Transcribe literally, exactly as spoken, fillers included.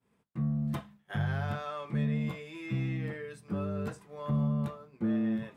How many years must one man